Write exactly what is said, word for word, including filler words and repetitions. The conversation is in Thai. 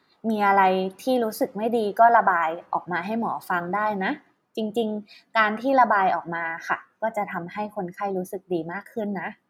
มีอะไรที่รู้สึกไม่ดีก็ระบายออกมาให้หมอฟังได้นะจริงๆการที่ระบายออกมาค่ะก็จะทำให้คนไข้รู้สึกดีมากขึ้นนะ